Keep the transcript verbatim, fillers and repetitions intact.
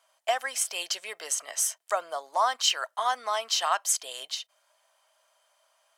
every stage of your business, from the launch your online shop stage